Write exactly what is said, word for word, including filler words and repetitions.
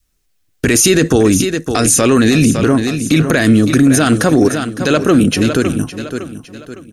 Presiede poi, Presiede poi al Salone del Libro, del Libro il premio Grinzane Cavour della provincia di Torino.